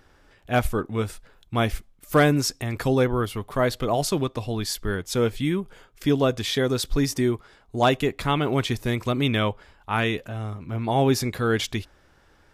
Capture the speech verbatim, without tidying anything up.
effort with my f- friends and co-laborers with Christ, but also with the Holy Spirit. So if you feel led to share this, please do. Like it, comment what you think, let me know. I um, am always encouraged to